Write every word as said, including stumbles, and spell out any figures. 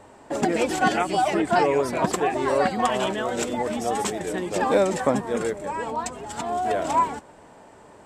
You mind emailing me? Yeah, that's fine.